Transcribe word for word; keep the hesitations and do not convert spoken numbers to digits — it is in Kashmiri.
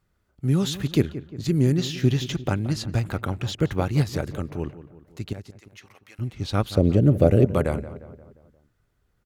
مےٚ ٲس فکر ز میٲنس شُرس چھ پننس بینک اکاؤنٹس پیٹھ واریاہ زیادٕ کنٹرول تکیاز تم چھ رۄپین ہنٛد حساب سمجنہٕ ورٲے بڑان۔